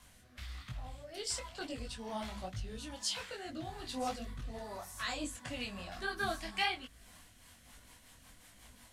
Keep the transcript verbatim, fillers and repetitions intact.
어, 일식도 되게 좋아하는 것 같아요. 요즘에 최근에 너무 좋아졌고 아이스크림이요. 저도 닭갈비.